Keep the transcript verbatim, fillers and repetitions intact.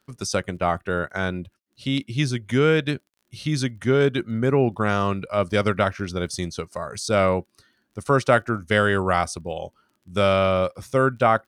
of the Second Doctor, and he he's a good he's a good middle ground of the other Doctors that I've seen so far. So the First Doctor, very irascible. The Third Doctor